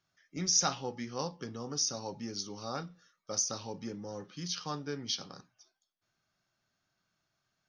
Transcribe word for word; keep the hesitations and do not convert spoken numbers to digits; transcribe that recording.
این سحابیها به نام سحابی زحل و سحابی مارپیچ خوانده میشوند.